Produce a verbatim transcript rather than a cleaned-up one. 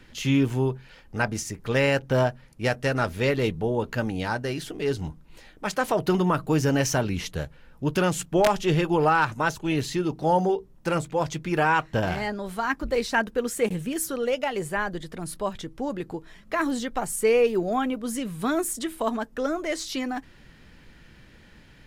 ativo, na bicicleta e até na velha e boa caminhada, é isso mesmo. Mas está faltando uma coisa nessa lista: o transporte irregular, mais conhecido como transporte pirata. É, no vácuo deixado pelo Serviço Legalizado de Transporte Público, carros de passeio, ônibus e vans de forma clandestina